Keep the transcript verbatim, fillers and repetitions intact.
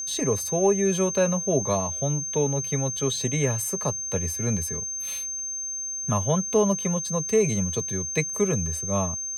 しろそういう状態の方が本当の気持ちを知りやすかったりするんですよ。まあ本当の気持ちの定義にもちょっと寄ってくるんですが、